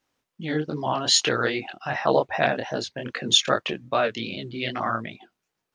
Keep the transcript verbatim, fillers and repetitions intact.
Near the monastery, a helipad has been constructed by the Indian Army.